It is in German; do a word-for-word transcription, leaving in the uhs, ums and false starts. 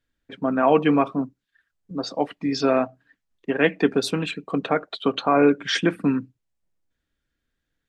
mal eine Audio machen und dass oft dieser direkte persönliche Kontakt total geschliffen